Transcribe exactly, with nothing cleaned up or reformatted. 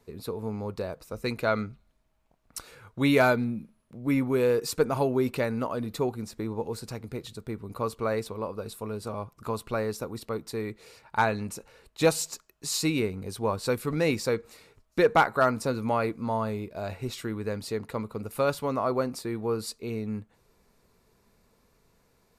sort of on more depth. I think um, we um, we were spent the whole weekend not only talking to people but also taking pictures of people in cosplay. So a lot of those followers are the cosplayers that we spoke to, and just seeing as well. So for me, so bit of background in terms of my my uh, history with M C M Comic Con. The first one that I went to was in